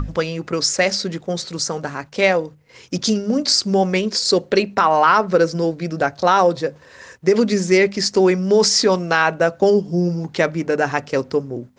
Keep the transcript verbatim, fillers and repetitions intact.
acompanhei o processo de construção da Raquel e que em muitos momentos soprei palavras no ouvido da Cláudia, devo dizer que estou emocionada com o rumo que a vida da Raquel tomou.